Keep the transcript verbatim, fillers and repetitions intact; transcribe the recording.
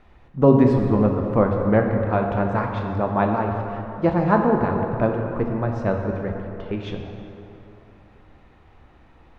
Though this was one of the first mercantile transactions of my life, yet I had no doubt about acquitting myself with reputation.